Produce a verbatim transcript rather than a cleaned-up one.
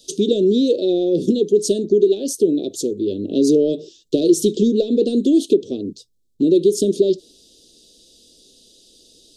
Spieler nie äh, hundert Prozent gute Leistungen absolvieren. Also da ist die Glühlampe dann durchgebrannt. Ne, da geht es dann vielleicht